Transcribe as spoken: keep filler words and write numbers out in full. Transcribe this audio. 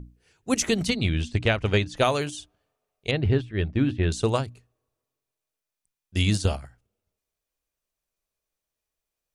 which continues to captivate scholars and history enthusiasts alike. These are